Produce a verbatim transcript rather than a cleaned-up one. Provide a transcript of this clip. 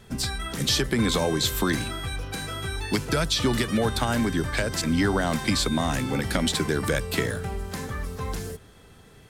and shipping is always free. With Dutch, you'll get more time with your pets and year-round peace of mind when it comes to their vet care.